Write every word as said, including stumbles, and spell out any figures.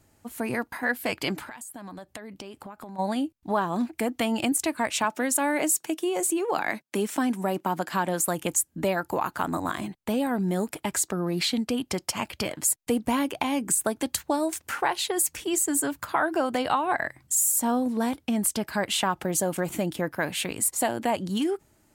For your perfect impress them on the third date guacamole? Well, good thing Instacart shoppers are as picky as you are. They find ripe avocados like it's their guac on the line. They are milk expiration date detectives. They bag eggs like the twelve precious pieces of cargo they are. So let Instacart shoppers overthink your groceries so that you